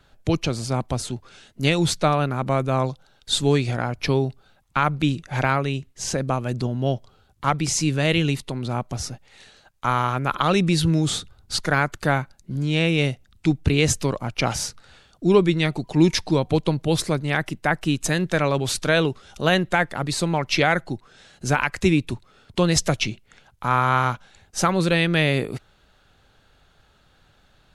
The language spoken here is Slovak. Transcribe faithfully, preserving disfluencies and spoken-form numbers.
počas zápasu neustále nabádal svojich hráčov, aby hrali sebavedomo, aby si verili v tom zápase. A na alibizmus skrátka nie je tu priestor a čas. Urobiť nejakú kľúčku a potom poslať nejaký taký center alebo strelu len tak, aby som mal čiarku za aktivitu. To nestačí. A samozrejme